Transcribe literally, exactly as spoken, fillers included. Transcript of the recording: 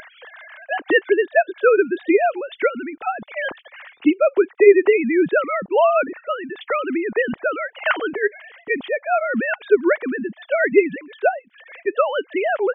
That's it for this episode of the Seattle Astronomy Podcast. Keep up with day-to-day news on our blog, find astronomy events on our calendar, and check out our maps of recommended stargazing sites. It's all at Seattle